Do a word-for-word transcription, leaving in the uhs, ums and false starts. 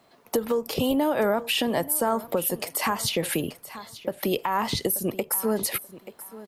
The volcano eruption itself was a catastrophe, but the ash is an excellent